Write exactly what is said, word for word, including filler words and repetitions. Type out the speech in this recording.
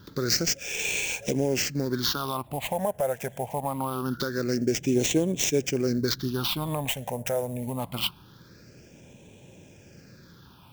Hemos movilizado al POFOMA para que POFOMA nuevamente haga la investigación. Se ha hecho la investigación, no hemos encontrado ninguna persona.